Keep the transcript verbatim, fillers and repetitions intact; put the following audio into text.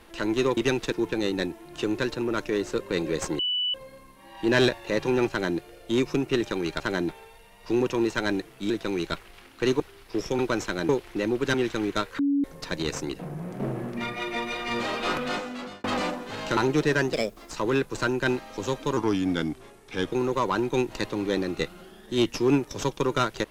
경기도 이병철 우병에 있는 경찰천문학교에서 거행되었습니다. 이날 대통령 상한 이훈필 경위가 상한, 국무총리 상한 이일 경위가, 그리고 구홍관 상한 후 내무부장일 경위가 자리했습니다. 광주 대단지를 서울 부산 간 고속도로로 잇는 대공로가 완공 개통되었는데 이 준 고속도로가 개